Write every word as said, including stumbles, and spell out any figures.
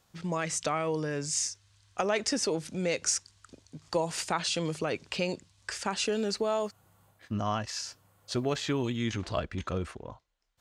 My style is, I like to sort of mix goth fashion with like kink fashion as well. Nice. So what's your usual type you go for?